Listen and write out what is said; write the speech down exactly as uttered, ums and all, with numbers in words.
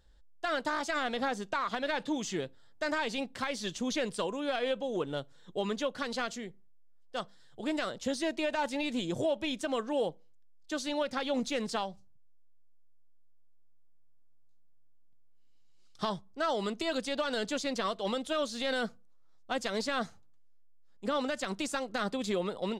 当然，他现在还没开始大，还没开始吐血，但他已经开始出现走路越来越不稳了。我们就看下去。对，我跟你讲，全世界第二大经济体货币这么弱，就是因为他用剑招。好，那我们第二个阶段呢，就先讲到我们最后时间呢，来讲一下。你看我们在讲第三，啊，对不起，我们我们